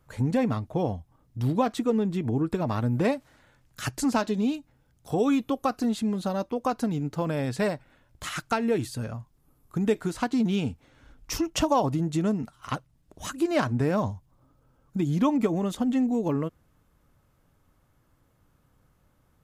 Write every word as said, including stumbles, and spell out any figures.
굉장히 많고 누가 찍었는지 모를 때가 많은데 같은 사진이 거의 똑같은 신문사나 똑같은 인터넷에 다 깔려 있어요. 근데 그 사진이 출처가 어딘지는 아, 확인이 안 돼요. 근데 이런 경우는 선진국 언론